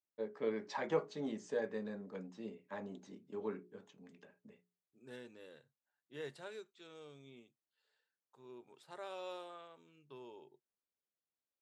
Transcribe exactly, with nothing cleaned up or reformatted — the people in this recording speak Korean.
그 그 자격증이 있어야 되는 건지 아닌지 요걸 여쭙니다. 네. 네네. 예 자격증이 그 뭐 사람도